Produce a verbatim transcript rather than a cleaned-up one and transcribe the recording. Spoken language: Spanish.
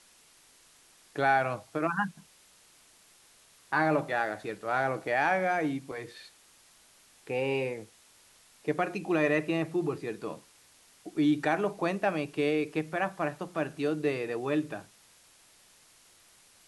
Claro, pero ajá, haga lo que haga, ¿cierto? Haga lo que haga y pues, qué, qué particularidades tiene el fútbol, ¿cierto? Y Carlos, cuéntame, ¿qué, qué esperas para estos partidos de, de vuelta?